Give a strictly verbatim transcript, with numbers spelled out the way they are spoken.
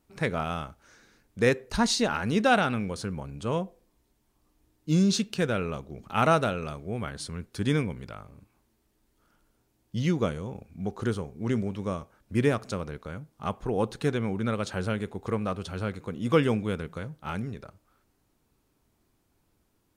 상태가 내 탓이 아니다라는 것을 먼저 인식해달라고, 알아달라고 말씀을 드리는 겁니다. 이유가요. 뭐 그래서 우리 모두가 미래학자가 될까요? 앞으로 어떻게 되면 우리나라가 잘 살겠고 그럼 나도 잘 살겠거니 이걸 연구해야 될까요? 아닙니다.